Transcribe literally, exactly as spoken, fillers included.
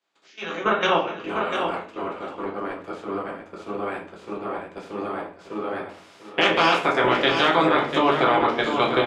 Sì, non mi guarderò, non mi guarderò. Giorgio, assolutamente, assolutamente, assolutamente, assolutamente, assolutamente, assolutamente. E basta, siamo già con Dark Souls, eravamo stessi sotto